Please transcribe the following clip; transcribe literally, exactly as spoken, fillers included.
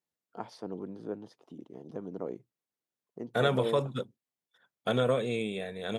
أحسن وبالنسبة لناس كتير يعني ده من رأيي، أنت أنا إيه رأيك؟ بافضّل أنا رأيي يعني أنا